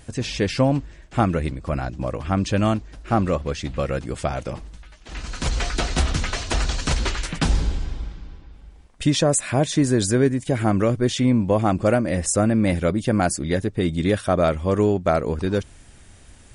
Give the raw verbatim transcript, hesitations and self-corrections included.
ششم همراهی میکنند ما رو. همچنان همراه باشید با رادیو فردا. پیش از هر چیز اجازه بدید که همراه بشیم با همکارم احسان مهرابی که مسئولیت پیگیری خبرها رو بر عهده داشت.